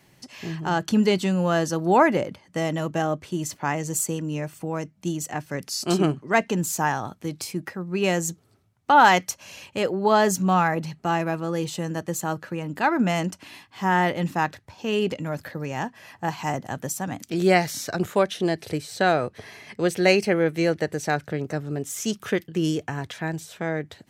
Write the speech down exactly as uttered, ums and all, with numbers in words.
Mm-hmm. Uh, Kim Dae-jung was awarded the Nobel Peace Prize the same year for these efforts to mm-hmm. reconcile the two Koreas. But it was marred by revelation that the South Korean government had, in fact, paid North Korea ahead of the summit. Yes, unfortunately so. It was later revealed that the South Korean government secretly uh, transferred